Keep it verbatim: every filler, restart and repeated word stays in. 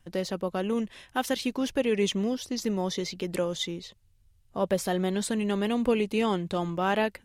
Αυτές αποκαλούν αυταρχικούς περιορισμούς στις δημόσιες συγκεντρώσεις. Ο απεσταλμένος των Ηνωμένων Πολιτειών, Τόμ Μπάρακ,